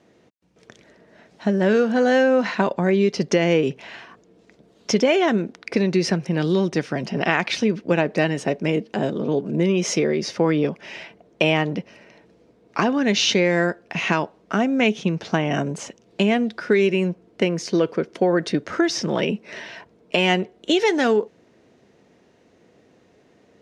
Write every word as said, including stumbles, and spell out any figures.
Hello, hello. How are you today? Today I'm going to do something a little different. And actually what I've done is I've made a little mini series for you. And I want to share how I'm making plans and creating things to look forward to personally. And even though